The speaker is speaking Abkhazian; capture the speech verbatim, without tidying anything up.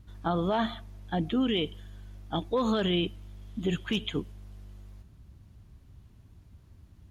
Аллаҳ адуреи аҟәыӷареи дырқәиҭуп.